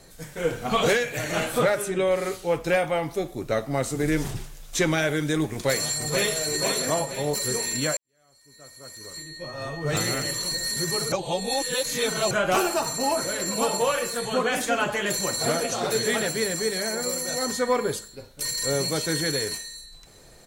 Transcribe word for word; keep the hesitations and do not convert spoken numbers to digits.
E, fraților, o treabă am făcut. Acum să vedem ce mai avem de lucru pe aici. Oh, oh, ia, ascultați, fraților. Da, da, Mobore să vorbească la telefon. Bine, bine, bine, am să vorbesc. Vătăjele,